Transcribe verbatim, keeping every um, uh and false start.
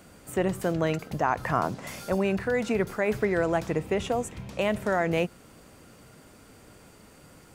citizen link dot com. And we encourage you to pray for your elected officials and for our nation.